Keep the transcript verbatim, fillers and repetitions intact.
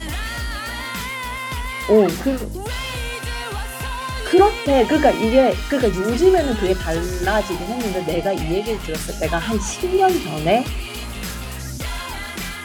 어, 그 그렇대. 그러니까 이게 그러니까 요즘에는 그게 달라지긴 했는데 내가 이 얘기를 들었을 때가 한 십 년 전에